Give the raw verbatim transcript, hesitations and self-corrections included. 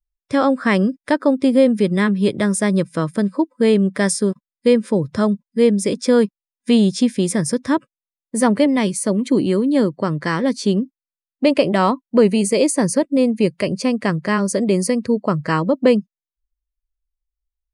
Theo ông Khánh, các công ty game Việt Nam hiện đang gia nhập vào phân khúc game casual, game phổ thông, game dễ chơi vì chi phí sản xuất thấp. Dòng game này sống chủ yếu nhờ quảng cáo là chính. Bên cạnh đó, bởi vì dễ sản xuất nên việc cạnh tranh càng cao dẫn đến doanh thu quảng cáo bấp bênh.